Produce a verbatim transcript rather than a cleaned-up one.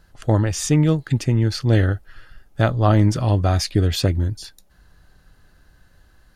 form a single continuous layer that lines all vascular segments.